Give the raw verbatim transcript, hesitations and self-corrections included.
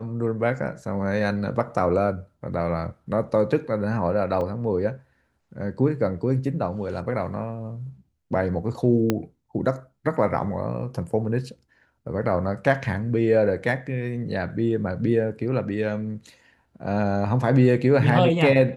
Nuremberg á, xong rồi anh bắt tàu lên, bắt đầu là nó tổ chức ra lễ hội là đầu tháng mười á. Ờ, cuối gần cuối tháng chín đầu tháng mười là bắt đầu nó bày một cái khu khu đất rất là rộng ở thành phố Munich, rồi bắt đầu nó các hãng bia, rồi các cái nhà bia mà bia kiểu là bia, um, à, không phải bia kiểu là Bia hơi nha. Heineken,